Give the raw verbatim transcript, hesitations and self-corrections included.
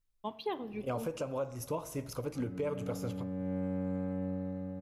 Vampire, du Et en coup. fait, la morale de l'histoire, c'est parce qu'en fait, le père du personnage principal.